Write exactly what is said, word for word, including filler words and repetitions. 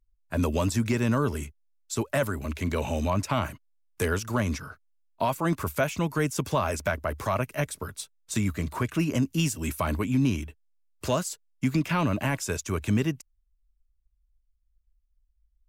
and the ones who get in early so everyone can go home on time. There's Grainger, offering professional-grade supplies backed by product experts so you can quickly and easily find what you need. Plus, you can count on access to a committed